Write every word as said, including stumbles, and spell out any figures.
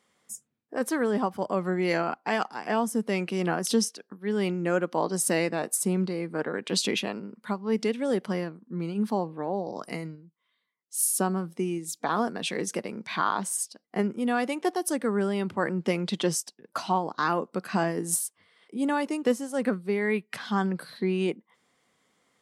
That's a really helpful overview. I I also think, you know, it's just really notable to say that same-day voter registration probably did really play a meaningful role in some of these ballot measures getting passed. And, you know, I think that that's like a really important thing to just call out because, you know, I think this is like a very concrete